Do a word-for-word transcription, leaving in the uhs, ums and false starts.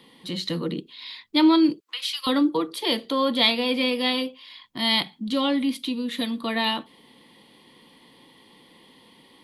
চেষ্টা করি। যেমন বেশি গরম পড়ছে তো জায়গায় জায়গায় আহ, জল ডিস্ট্রিবিউশন করা,